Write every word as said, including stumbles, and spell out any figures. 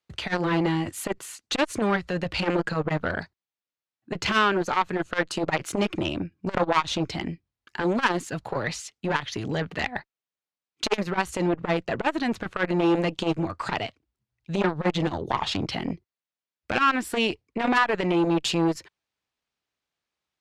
Carolina sits just north of the Pamlico River. The town was often referred to by its nickname, Little Washington, unless, of course, you actually lived there. James Rustin would write that residents preferred a name that gave more credit, the original Washington. But honestly, no matter the name you choose,